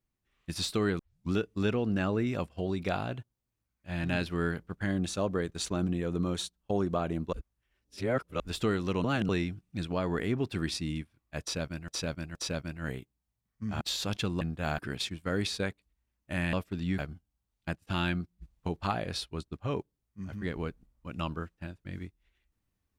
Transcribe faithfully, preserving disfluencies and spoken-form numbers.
It's the story of Li- Little Nellie of Holy God. And as we're preparing to celebrate the solemnity of the most holy body and blood, the story of Little Nellie is why we're able to receive at seven or seven or seven or eight. Mm. Uh, such a loving uh, she was very sick, and love for the youth. At the time, Pope Pius was the Pope. Mm-hmm. I forget what, what number, tenth maybe.